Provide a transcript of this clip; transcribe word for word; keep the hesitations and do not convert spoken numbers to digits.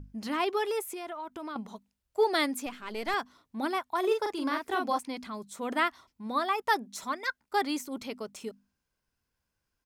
ड्राइभरले सेयर अटोमा भक्कु मान्छे हालेर मलाई अलिकति मात्र बस्ने ठाउँ छोड्दा मलाई त झनक्क रिस उठेको थियो।